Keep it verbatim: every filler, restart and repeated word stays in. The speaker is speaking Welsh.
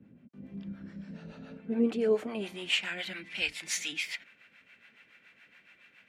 Rwy'n mynd i ofyn iddi siarad am peth yn syth.